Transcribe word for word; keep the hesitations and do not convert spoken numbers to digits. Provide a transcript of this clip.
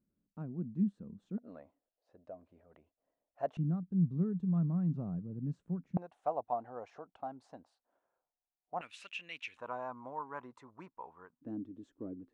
I would do so, certainly, said Don Quixote, had she not been blurred to my mind's eye by the misfortune that fell upon her a short time since, one of such a nature that I am more ready to weep over it than to describe it.